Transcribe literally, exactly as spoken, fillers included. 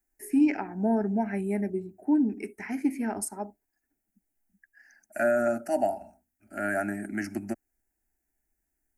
في أعمار معينة بيكون التعافي فيها أصعب؟ آه طبعا. آه يعني مش بالضبط.